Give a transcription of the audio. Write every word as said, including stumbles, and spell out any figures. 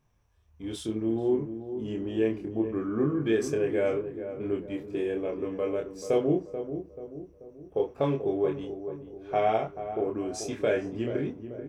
Youssou Ndour yimi yanki ɓurɗo lollude e Sénégal noddirte e lamɗo Mballak sabu ko kanko waɗi ha oɗo sifa jimri